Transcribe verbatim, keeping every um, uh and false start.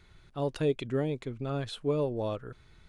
I'll take a drink of nice well water.